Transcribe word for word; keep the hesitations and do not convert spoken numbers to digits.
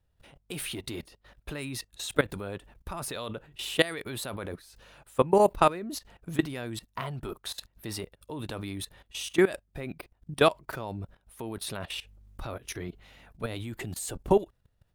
If you did, please spread the word, pass it on, share it with someone else. For more poems, videos and books, visit all the W's, stuartpink.com forward slash poetry, where you can support